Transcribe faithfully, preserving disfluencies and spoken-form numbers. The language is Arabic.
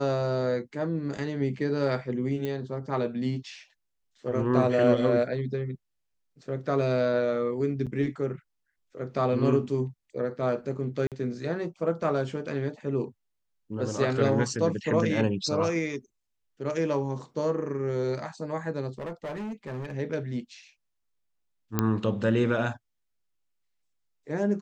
كم انمي كده حلوين يعني. اتفرجت على بليتش، اتفرجت امم على حلو قوي. انمي تاني، اتفرجت على ويند بريكر، اتفرجت على امم ناروتو، اتفرجت على اتاك اون تايتنز. يعني اتفرجت على شوية انميات حلوة. انا من بس يعني اكتر لو الناس اللي هختار في بتحب رأيي الانمي في بصراحه. رأيي في رأيي لو هختار احسن واحد انا اتفرجت عليه كان هيبقى بليتش. امم طب ده ليه بقى؟ يعني